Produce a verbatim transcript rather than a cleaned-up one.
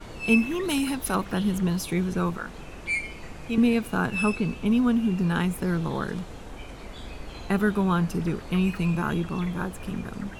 And he may have felt that his ministry was over. He may have thought, how can anyone who denies their Lord ever go on to do anything valuable in God's kingdom?